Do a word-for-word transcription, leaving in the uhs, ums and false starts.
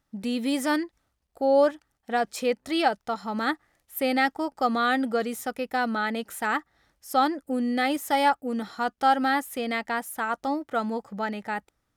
Division, core र क्षेत्रीय तहमा सेनाको कमान्ड गरिसकेका मानेकसा सन् उन्नाइस सय उनहत्तरमा सेनाका सातौँ प्रमुख बनेका थिए।